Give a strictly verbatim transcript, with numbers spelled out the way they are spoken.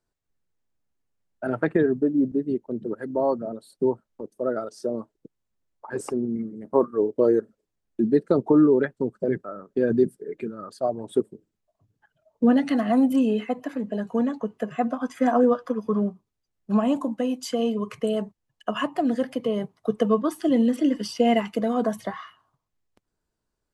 انا فاكر البيت جدتي كنت بحب اقعد على السطوح واتفرج على السماء، واحس اني حر وطاير. البيت كان كله ريحته مختلفة، فيها دفء كده صعب اوصفه. وانا كان عندي حته في البلكونه كنت بحب اقعد فيها قوي وقت الغروب، ومعايا كوبايه شاي وكتاب، او حتى من غير كتاب كنت ببص للناس اللي في الشارع كده واقعد اسرح.